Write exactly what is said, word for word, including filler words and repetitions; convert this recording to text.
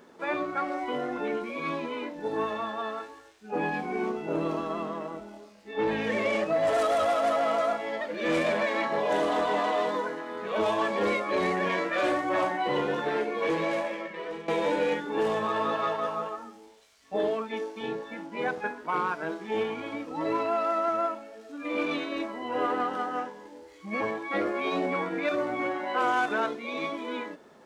Fare Ligua, Ligua, multe vino per buttare Ligua.